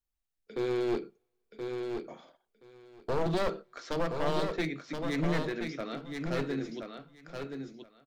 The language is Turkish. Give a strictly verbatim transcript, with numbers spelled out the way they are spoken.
Ee, e, orada sabah kahvaltıya gittik. Yemin ederim sana. Yemin ederim sana. Karadeniz mutfağı.